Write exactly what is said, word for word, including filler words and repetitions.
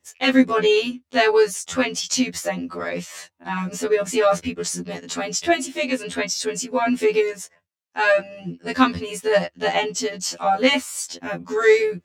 everybody, there was twenty-two percent growth. Um, so we obviously asked people to submit the twenty twenty figures and twenty twenty-one figures. Um, the companies that, that entered our list uh, grew